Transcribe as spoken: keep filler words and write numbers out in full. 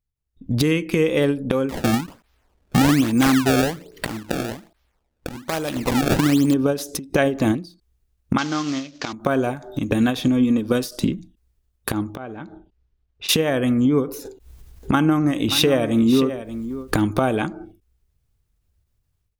J K L Dolphin, Meme Nambole, Kampala, Kampala International University Titans, Manonge Kampala International University, Kampala, Sharing Youth, Manonge is Sharing Youth, Kampala,